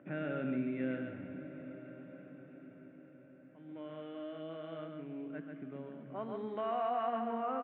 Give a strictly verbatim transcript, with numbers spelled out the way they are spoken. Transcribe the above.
حامية. الله أكبر. الله